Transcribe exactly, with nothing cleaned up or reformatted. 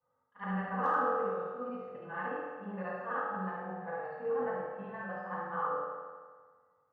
En acabar els seus estudis primaris ingressà en la Congregació Benedictina de Sant Maur.